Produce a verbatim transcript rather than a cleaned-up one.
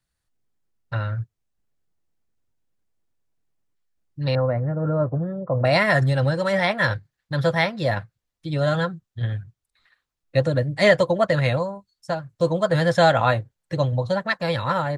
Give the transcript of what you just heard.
À, mèo bạn nó tôi đưa cũng còn bé, hình như là mới có mấy tháng à, năm sáu tháng gì à, chứ vừa lớn lắm. Ừ. Kiểu tôi định ấy là tôi cũng có tìm hiểu sơ, tôi cũng có tìm hiểu sơ sơ rồi, tôi còn một số thắc mắc nhỏ nhỏ thôi,